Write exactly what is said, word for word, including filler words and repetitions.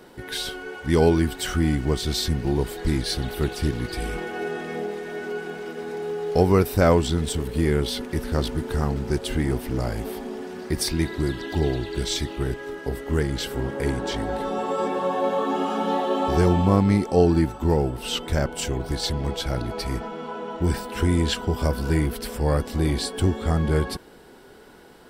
The olive tree was a symbol of peace and fertility. Over thousands of years, it has become the tree of life, its liquid gold the secret of graceful aging. The umami olive groves capture this immortality, with trees who have lived for at least two hundred